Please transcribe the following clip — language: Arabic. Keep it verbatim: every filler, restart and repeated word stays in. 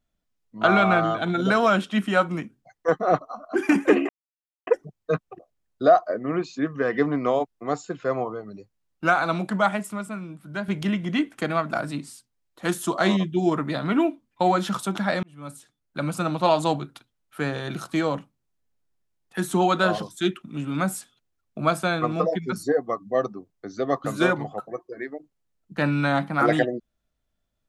قال له ما انا انا اللي هو شريف يا ابني. لا، نور الشريف بيعجبني ان هو ممثل فاهم هو بيعمل ايه. لا انا ممكن بقى احس مثلا في ده في الجيل الجديد كريم عبد العزيز، تحسه اي اه. دور بيعمله هو دي شخصيته الحقيقيه مش بيمثل. لما مثلا لما طلع ظابط في الاختيار، تحسه هو ده اه. شخصيته مش بيمثل. ومثلا كان طلع ممكن في بس الزئبق برضه، في الزئبق كان ضابط الزئبق مخابرات تقريبا. كان كان ولا عميل. كان